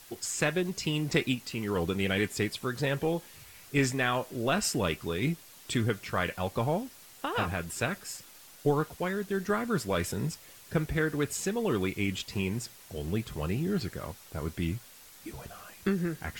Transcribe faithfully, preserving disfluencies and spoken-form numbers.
seventeen to eighteen year old in the United States, for example, is now less likely to have tried alcohol, oh. have had sex, or acquired their driver's license compared with similarly aged teens only twenty years ago. That would be you and I. Mm-hmm. Actually.